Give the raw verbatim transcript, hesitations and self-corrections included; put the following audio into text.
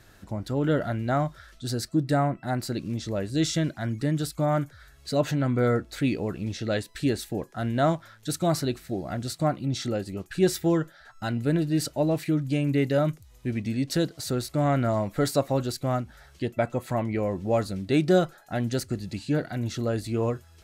controller. And now just scoot down and select initialization, and then just go on to option number three, or initialize P S four. And now just go and select full and just go and initialize your P S four. And when it is, all of your game data will be deleted. So it's gone. Uh, first of all, just go and get backup from your Warzone data and just go to the here and initialize your